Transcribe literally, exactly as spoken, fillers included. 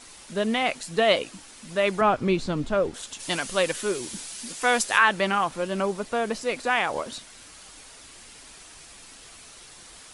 The next day, they brought me some toast and a plate of food. The first I'd been offered in over thirty-six hours.